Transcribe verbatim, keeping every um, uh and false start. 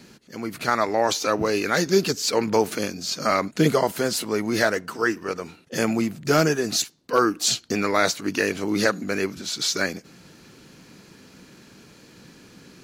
and we've kind of lost our way. And I think it's on both ends. Um, I think offensively we had a great rhythm, and we've done it in spurts in the last three games, but we haven't been able to sustain it.